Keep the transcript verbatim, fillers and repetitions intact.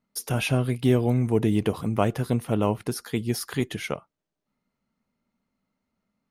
Die Ustascha-Regierung wurde jedoch im weiteren Verlauf des Krieges kritischer.